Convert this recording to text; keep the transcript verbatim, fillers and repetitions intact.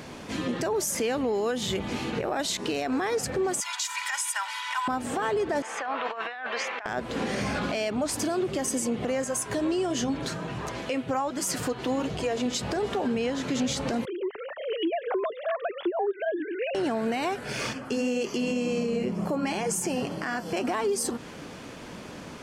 Então o selo hoje, eu acho que é mais que uma certificação, é uma validação do governo do estado, é, mostrando que essas empresas caminham junto em prol desse futuro que a gente tanto almeja, que a gente tanto tenham, né? E, e comecem a pegar isso.